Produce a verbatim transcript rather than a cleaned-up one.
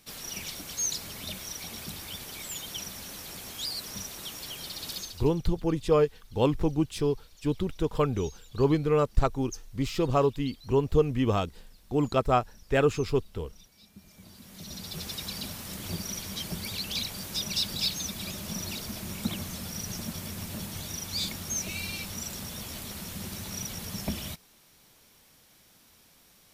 গ্রন্থ পরিচয় গল্পগুচ্ছ চতুর্থ খণ্ড রবীন্দ্রনাথ ঠাকুর বিশ্বভারতী গ্রন্থন বিভাগ কলকাতা তেরোশো সত্তর